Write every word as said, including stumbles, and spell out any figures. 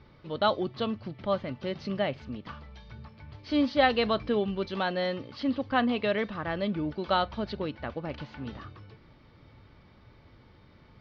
보다 오 점 구 퍼센트 증가했습니다. 신시아 게버트 옴부즈만은 신속한 해결을 바라는 요구가 커지고 있다고 밝혔습니다.